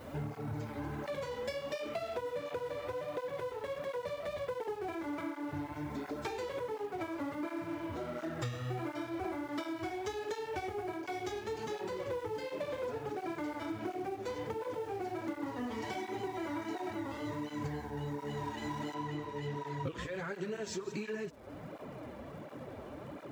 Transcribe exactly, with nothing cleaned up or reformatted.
الخير عندنا سئل